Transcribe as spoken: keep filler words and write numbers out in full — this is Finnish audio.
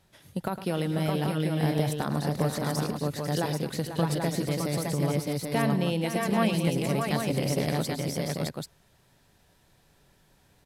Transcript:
Niin Kaki oli meillä testaamassa, että voiko lähetyksestä käsi-D C tulla känniin, ja sitten mainittiin eri käsi-D C.